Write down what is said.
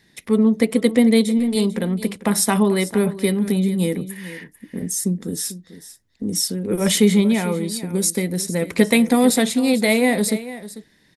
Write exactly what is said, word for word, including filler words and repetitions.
Tipo, não ter que depender de ninguém, pra não ter que passar rolê porque não tem dinheiro. É simples. Isso, eu achei genial isso, eu gostei dessa ideia. Porque até então eu só tinha ideia, eu só